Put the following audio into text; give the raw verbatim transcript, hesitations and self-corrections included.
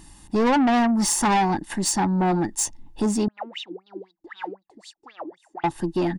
The old man was silent for some moments, his emotion off again.